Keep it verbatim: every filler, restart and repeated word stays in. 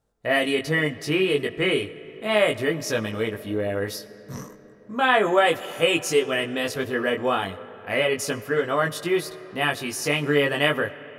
How do you turn tea into pee? Eh, drink some and wait a few hours. My wife hates it when I mess with her red wine. I added some fruit and orange juice, now she's sangrier than ever.